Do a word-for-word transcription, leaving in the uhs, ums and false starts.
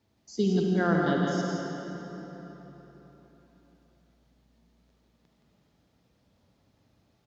Seen the pyramids.